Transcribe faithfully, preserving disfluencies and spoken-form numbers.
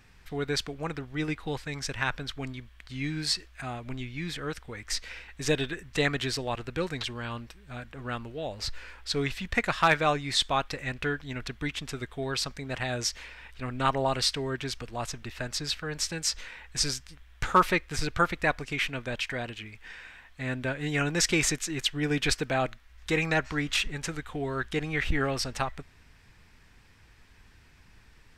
for this, but one of the really cool things that happens when you use uh, when you use earthquakes is that it damages a lot of the buildings around uh, around the walls. So if you pick a high value spot to enter, you know, to breach into the core, something that has, you know, not a lot of storages but lots of defenses, for instance, this is perfect. This is a perfect application of that strategy. And uh, you know, in this case, it's it's really just about getting that breach into the core, getting your heroes on top of